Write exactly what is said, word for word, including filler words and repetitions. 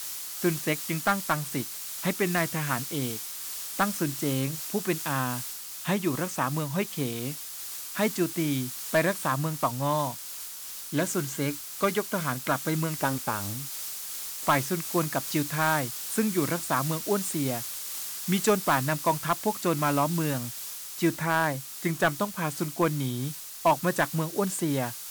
ซุนเซ็กจึงตั้งตังสิทธิ์ให้เป็นนายทหารเอกตั้งซุนเจ้งผู้เป็นอาให้อยู่รักษาเมืองห้อยเขให้จูตีไปรักษาเมืองต่องอและซุนเซ็กก็ยกทหารกลับไปเมืองกังตังฝ่ายซุนกวนกับจิวท่ายซึ่งอยู่รักษาเมืองอ้วนเซียมีโจรป่านำกองทัพพวกโจรมาล้อมเมืองจิวท่ายจึงจำต้องพาซุนกวนหนีออกมาจากเมืองอ้วนเซีย